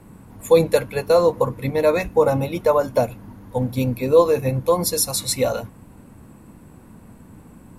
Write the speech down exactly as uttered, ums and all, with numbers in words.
Fue interpretado por primera vez por Amelita Baltar, con quien quedó desde entonces asociada.